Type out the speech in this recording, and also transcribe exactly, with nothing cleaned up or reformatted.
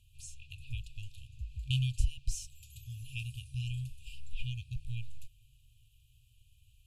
second how to build it. Mini tips on how to get better, how to upgrade